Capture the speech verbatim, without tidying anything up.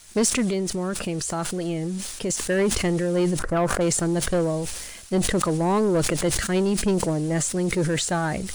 Mister Dinsmore came softly in, kissed very tenderly the pale face on the pillow, then took a long look at the tiny pink one nestling to her side.